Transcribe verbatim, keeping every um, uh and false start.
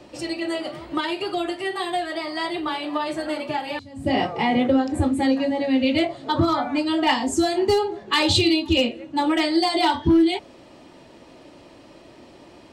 Mic കൊടുക്കുന്നതാണ് ഇവരെല്ലാരും mind voice എന്ന് എനിക്കറിയാം. രണ്ട് വാക്ക് സംസാരിക്കുന്നതിന് വേണ്ടിയിട്ട് അപ്പോ നിങ്ങളുടെ സ്വന്തം ഐശ്വര്യക്ക് നമ്മുടെ എല്ലാരും അപ്പൂല്